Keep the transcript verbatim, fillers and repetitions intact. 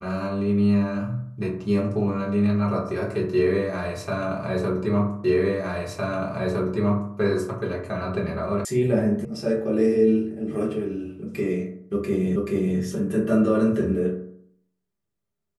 una línea de tiempo, una línea narrativa que lleve a esa, a esa última, lleve a esa, a esa última, pues esta pelea que van a tener ahora. Sí, la gente no sabe cuál es el, el rollo, el, lo que, lo que, lo que está intentando dar a entender.